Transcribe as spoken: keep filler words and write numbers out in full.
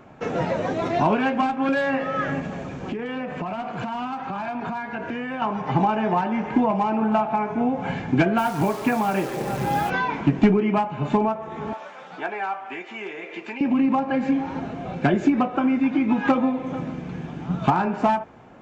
और एक बात बोले कि फरत खा कायम खा कहते हमारे वालिद को अमानुल्लाह खां को गल्ला घोट के मारे। कितनी बुरी बात, हंसो मत। यानी आप देखिए कितनी बुरी बात, ऐसी कैसी बदतमीजी की गुफ्तगू। खान साहब